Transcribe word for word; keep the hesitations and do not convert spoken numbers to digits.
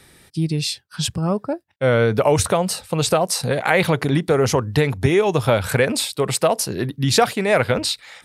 Jiddisch gesproken? Uh, de oostkant van de stad. Eigenlijk liep er een soort denkbeeldige grens door de stad. Die zag je nergens.